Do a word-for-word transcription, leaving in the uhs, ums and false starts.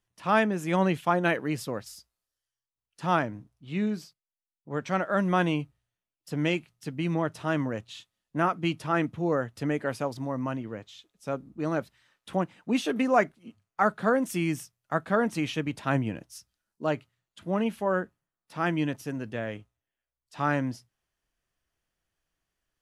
Time is the only finite resource. Time. Use, we're trying to earn money to make, to be more time rich, not be time poor to make ourselves more money rich. So we only have twenty, we should be like, our currencies, our currency should be time units. Like twenty-four time units in the day times